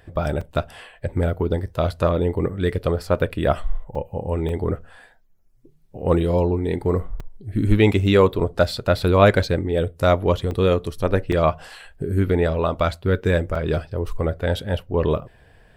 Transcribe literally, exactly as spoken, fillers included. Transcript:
päin, että, että meillä kuitenkin taas tämä niin kuin liiketoimintastrategia on, on, niin kuin, on jo ollut niin kuin hyvinkin hioutunut tässä, tässä jo aikaisemmin, ja nyt tämä vuosi on toteutettu strategiaa hyvin, ja ollaan päästy eteenpäin, ja, ja uskon, että ens, ensi vuodella